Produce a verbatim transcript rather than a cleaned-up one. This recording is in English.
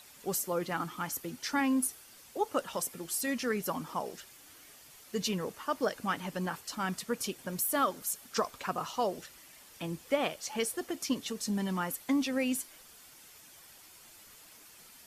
or slow down high-speed trains, or put hospital surgeries on hold. The general public might have enough time to protect themselves, drop, cover, hold, and that has the potential to minimise injuries